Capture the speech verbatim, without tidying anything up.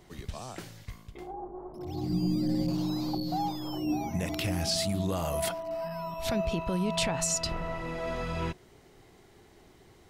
Where you buy. Netcasts you love. From people you trust.